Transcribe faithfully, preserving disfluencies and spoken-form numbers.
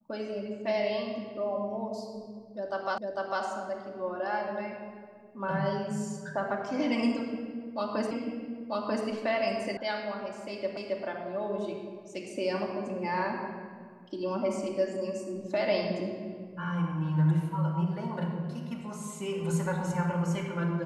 coisinha diferente pro almoço. Já tá, pa- já tá passando aqui do horário, né? Mas tava querendo uma coisa, uma coisa diferente. Você tem alguma receita feita pra mim hoje? Sei que você ama cozinhar. Queria uma receitazinha assim diferente. Ai, menina, me fala, me lembra o que que você, você vai cozinhar para você e para o marido